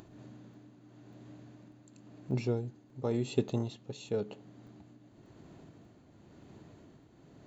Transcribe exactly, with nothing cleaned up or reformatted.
джой боюсь это не спасет